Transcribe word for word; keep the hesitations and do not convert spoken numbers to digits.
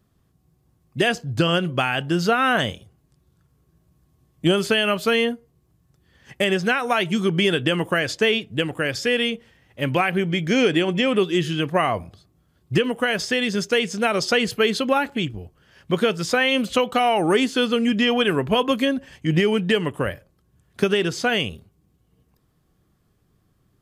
That's done by design. You understand what I'm saying? And it's not like you could be in a Democrat state, Democrat city, and black people be good. They don't deal with those issues and problems. Democrat cities and states is not a safe space for black people because the same so-called racism you deal with in Republican, you deal with Democrat because they're the same.